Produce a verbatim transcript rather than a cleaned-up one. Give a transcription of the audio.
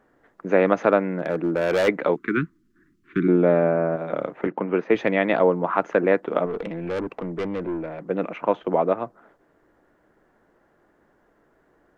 زي مثلا الراج او كده، في ال في الكونفرسيشن يعني، او المحادثه اللي هي بتبقى يعني اللي هي بتكون بين ال... بين الاشخاص وبعضها.